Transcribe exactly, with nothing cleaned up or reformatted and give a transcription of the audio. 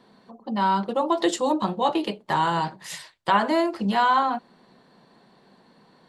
그렇구나. 그런 것도 좋은 방법이겠다. 나는 그냥